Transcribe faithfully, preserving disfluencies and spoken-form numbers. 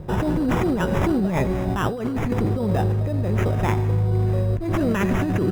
公民信仰信念把握意识主动的根本所在。推进马克思主